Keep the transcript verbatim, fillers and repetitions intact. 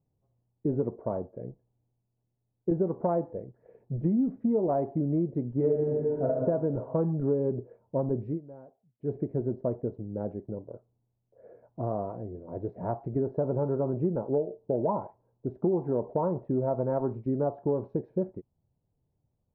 Is it a pride thing? Is it a pride thing? Do you feel like you need to get a seven hundred on the GMAT just because it's like this magic number? Uh, you know, I just have to get a seven hundred on the GMAT. Well, well, why? The schools you're applying to have an average GMAT score of six fifty.